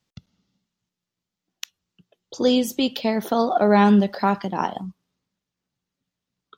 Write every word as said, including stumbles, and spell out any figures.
Please be careful around the crocodile.